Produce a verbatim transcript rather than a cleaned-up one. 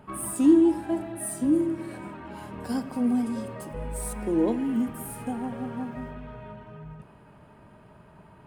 Тихо, тихо, как в молитве склонится.